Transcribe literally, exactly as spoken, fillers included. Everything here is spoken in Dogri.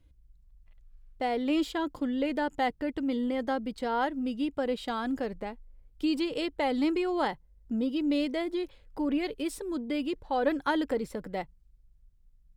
पैह्लें शा खु'ल्ले दा पैकट मिलने दा बिचार मिगी परेशान करदा ऐ की जे एह् पैह्लें बी होआ ऐ, मिगी मेद ऐ जे कूरियर इस मुद्दे गी फौरन हल्ल करी सकदा ऐ।